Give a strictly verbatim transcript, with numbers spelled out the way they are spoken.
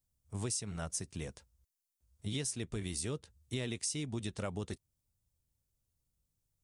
восемнадцать лет. Если повезет, и Алексей будет работать